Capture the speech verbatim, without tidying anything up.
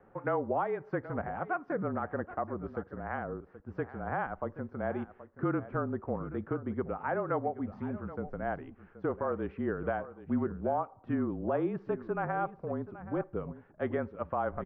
don't know why it's six and a half. I'm not saying they're not going to cover the six and a half, or the six and a half. Like Cincinnati could have turned the corner. They could be good, but I don't know what we've seen from Cincinnati so far this year that we would want to lay six and a half points with them against a five hundred